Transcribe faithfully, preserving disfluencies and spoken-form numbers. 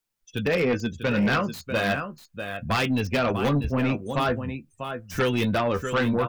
Today, as it's Today, been announced, it's been that, announced that Biden has got a one point eight five trillion dollars framework